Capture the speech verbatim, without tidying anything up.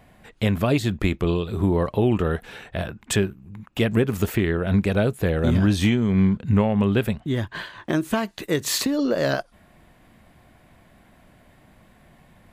invited people who are older uh, to get rid of the fear and get out there and yeah. resume normal living. Yeah. In fact, it's still... Uh